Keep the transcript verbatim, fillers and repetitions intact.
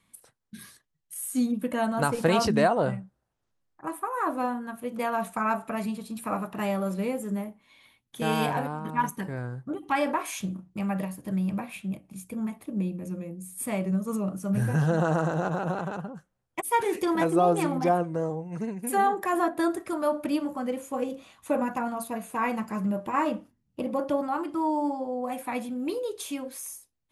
Sim, porque ela não Na aceitava frente muito. dela? Ela falava na frente dela, ela falava pra gente, a gente falava pra ela às vezes, né? Que a minha madrasta, Caraca. meu pai é baixinho, minha madrasta também é baixinha. Eles têm um metro e meio, mais ou menos. Sério, não tô zoando, são bem baixinhos. É sério, eles têm um metro e meio mesmo, Casalzinho de mas anão. são um casal tanto que o meu primo, quando ele foi formatar o nosso Wi-Fi na casa do meu pai, ele botou o nome do Wi-Fi de Mini Tios.